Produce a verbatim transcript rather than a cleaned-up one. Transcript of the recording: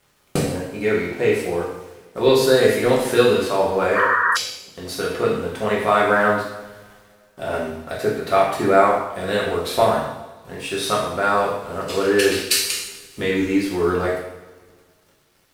You get what you pay for. I will say, if you don't fill this all the way, instead of putting the twenty-five rounds, um, I took the top two out, and then it works fine. And it's just something about, I don't know what it is, maybe these were like